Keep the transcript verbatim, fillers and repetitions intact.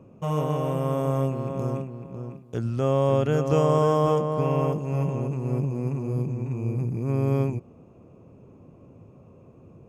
Allah rıza